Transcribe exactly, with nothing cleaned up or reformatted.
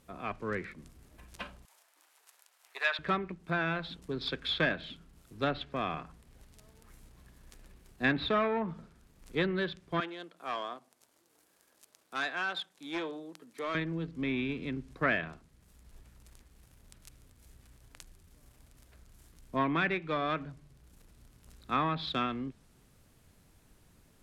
uh, operation. It has come to pass with success thus far. And so, in this poignant hour, I ask you to join with me in prayer. Almighty God, our Son,